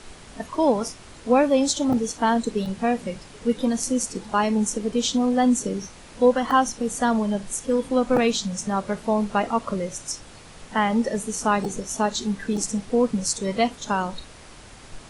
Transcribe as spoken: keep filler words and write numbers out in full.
Of course, where the instrument is found to be imperfect, we can assist it by means of additional lenses, or perhaps by some of the skillful operations now performed by oculists, and as the sight is of such increased importance to a deaf child,